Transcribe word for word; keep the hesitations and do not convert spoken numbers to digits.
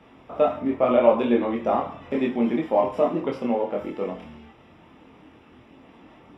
Vi parlerò delle novità e dei punti di forza di questo nuovo capitolo.